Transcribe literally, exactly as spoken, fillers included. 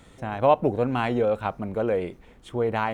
ใช่เพราะว่าปลูกต้นไม้เยอะครับมันก็เลยช่วยได้